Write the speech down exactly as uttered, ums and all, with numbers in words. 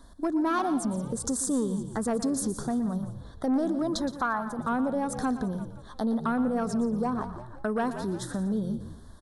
What maddens me is to see, as I do see plainly, that midwinter finds in Armadale's company, and in Armadale's new yacht, a refuge from me.